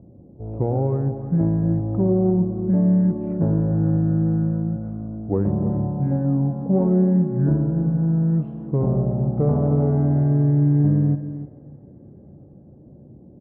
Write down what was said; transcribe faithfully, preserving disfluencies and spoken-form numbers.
在此高之處，榮耀歸於上帝。